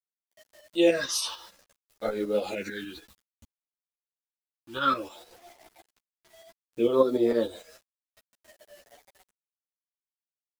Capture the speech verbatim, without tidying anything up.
Yes. Are you well hydrated? No. They wouldn't let me in.